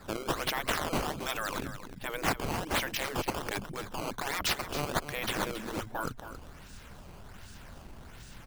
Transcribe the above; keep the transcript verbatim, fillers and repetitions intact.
which I call literally, having that long certificate with perhaps a page of or